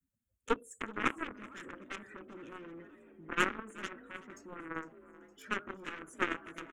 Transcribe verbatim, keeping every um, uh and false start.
It's a massive difference. I've been hiking in browns and a cockatiel chirping nonstop as I'm